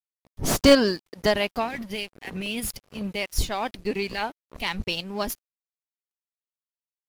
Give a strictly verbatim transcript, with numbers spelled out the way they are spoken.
Still, the record they amassed in their short guerrilla campaign was